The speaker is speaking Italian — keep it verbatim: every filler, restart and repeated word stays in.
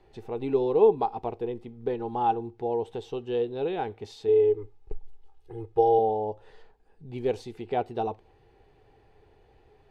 fra di loro, ma appartenenti bene o male un po' allo stesso genere, anche se un po' diversificati dalla